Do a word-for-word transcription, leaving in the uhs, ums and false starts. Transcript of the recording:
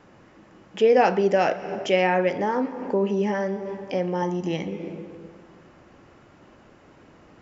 J B Jeyaretnam Goh Yihan and Mah Li Lian